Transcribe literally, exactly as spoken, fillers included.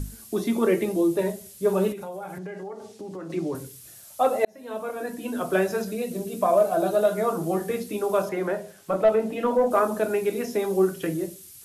उसी को रेटिंग बोलते हैं। ये वही लिखा हुआ है hundred volt to twenty volt. अब ऐसे यहाँ पर मैंने तीन अप्लायंसेस लिए जिनकी पावर अलग अलग है और वोल्टेज तीनों का सेम है, मतलब इन तीनों को काम करने के लिए सेम वोल्ट चाहिए।